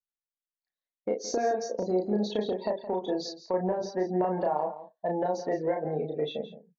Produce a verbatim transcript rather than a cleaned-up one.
It serves as the administrative headquarters for Nuzvid Mandal and Nuzvid Revenue Division.